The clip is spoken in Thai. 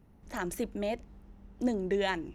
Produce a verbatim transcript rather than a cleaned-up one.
สามสิบเม็ดหนึ่งเดือน